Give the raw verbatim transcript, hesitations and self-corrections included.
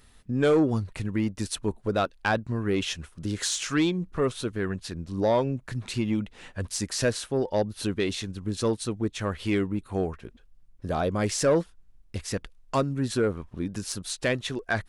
No one can read this book without admiration for the extreme perseverance and long continued and successful observation, the results of which are here recorded. And I myself accept unreservedly the substantial